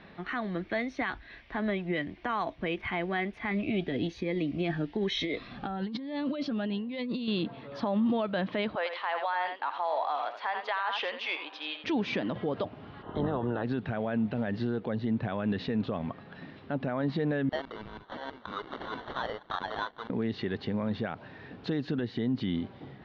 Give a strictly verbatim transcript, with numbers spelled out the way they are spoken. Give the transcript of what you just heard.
和我们分享他们远道回台湾参与的一些理念和故事。呃，林先生，为什么您愿意从墨尔本飞回台湾，然后呃参加选举以及助选的活动？因为我们来自台湾，当然就是关心台湾的现状嘛。那台湾现在威胁的情况下，这一次的选举